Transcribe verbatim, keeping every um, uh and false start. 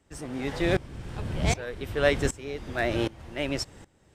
It's in YouTube. Okay. So if you like to see it, my name is